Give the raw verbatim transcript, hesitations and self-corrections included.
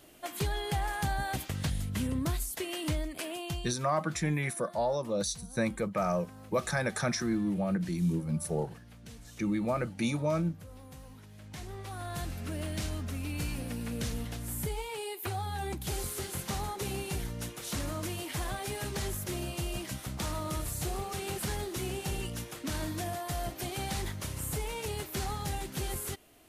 Is an opportunity for all of us to think about what kind of country we want to be moving forward. Do we want to be one?